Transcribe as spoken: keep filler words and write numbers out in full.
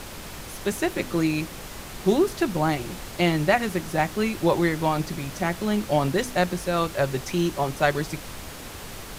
Specifically, who's to blame? And that is exactly what we're going to be tackling on this episode of the Tea on Cybersecurity.